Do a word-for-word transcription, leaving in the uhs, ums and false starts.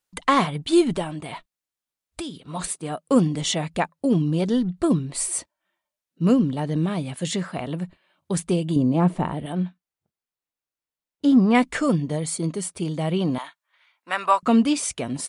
Erbjudande. Det måste jag undersöka omedelbums, mumlade Maja för sig själv och steg in i affären. Inga kunder syntes till där inne, men bakom disken